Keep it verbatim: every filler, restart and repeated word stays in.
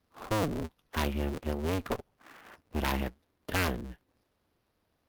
Oh, I am illegal, but I have done